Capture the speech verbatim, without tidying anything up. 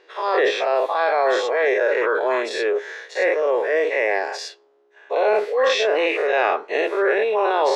pawn shop five hours away that they were going to take little big hands. But unfortunately for them, and for anyone else